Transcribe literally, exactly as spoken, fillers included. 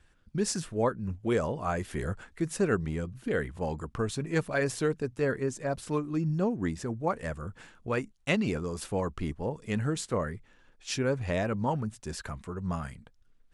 Missus Wharton will, I fear, consider me a very vulgar person if I assert that there is absolutely no reason whatever why any of those four people in her story should have had a moment's discomfort of mind.